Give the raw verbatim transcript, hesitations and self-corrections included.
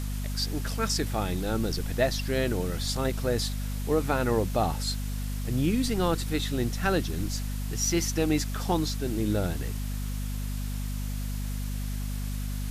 and classifying them as a pedestrian or a cyclist or a van or a bus. And using artificial intelligence, the system is constantly learning.